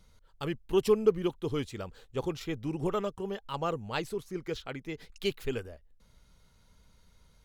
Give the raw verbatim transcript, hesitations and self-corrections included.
আমি প্রচণ্ড বিরক্ত হয়েছিলাম যখন সে দুর্ঘটনাক্রমে আমার মাইসোর সিল্কের শাড়িতে কেক ফেলে দেয়।